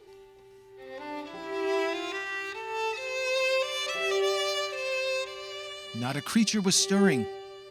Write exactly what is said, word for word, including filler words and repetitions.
Not a creature was stirring.